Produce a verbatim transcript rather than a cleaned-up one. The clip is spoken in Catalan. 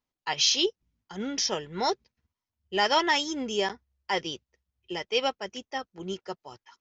Així, en un sol mot, la dona índia ha dit: la teva petita bonica pota.